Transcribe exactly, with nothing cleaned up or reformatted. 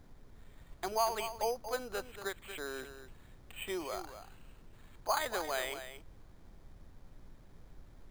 And while he opened the scriptures to us, by the way,